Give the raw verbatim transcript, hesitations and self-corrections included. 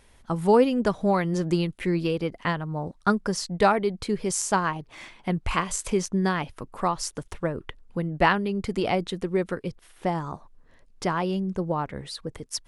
Avoiding the horns of the infuriated animal, Uncas darted to his side and passed his knife across the throat. When bounding to the edge of the river, it fell, dyeing the waters with its